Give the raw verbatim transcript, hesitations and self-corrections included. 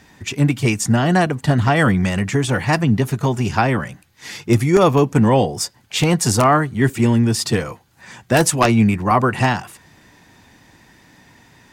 which indicates nine out of ten hiring managers are having difficulty hiring. If you have open roles, chances are you're feeling this too. That's why you need Robert Half.